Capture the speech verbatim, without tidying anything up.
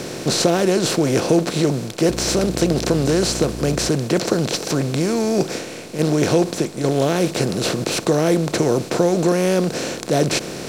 Inside us, we hope you'll get something from this that makes a difference for you, and we hope that you'll like and subscribe to our program. That's